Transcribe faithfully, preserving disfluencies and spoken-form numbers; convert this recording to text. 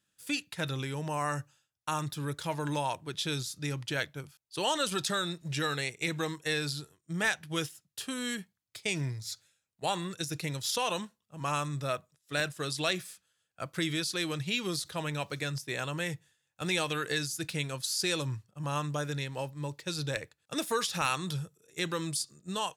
defeat Chedorlaomer and to recover Lot, which is the objective. So on his return journey, Abram is met with two kings. One is the king of Sodom, a man that fled for his life uh, previously when he was coming up against the enemy. And the other is the king of Salem, a man by the name of Melchizedek. On the first hand, Abram's not